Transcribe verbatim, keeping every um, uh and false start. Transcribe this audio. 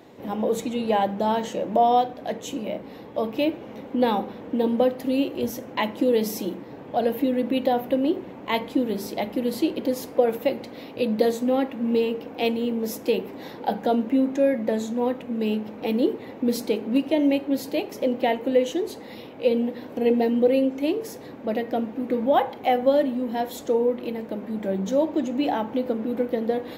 हम उसकी जो याददाश्त है बहुत अच्छी है. Okay, now number three is accuracy. All of you repeat after me. Accuracy. Accuracy, it is perfect. It does not make any mistake. A computer does not make any mistake. We can make mistakes in calculations, in remembering things, but a computer, whatever you have stored in a computer, जो कुछ भी आपने computer के अंदर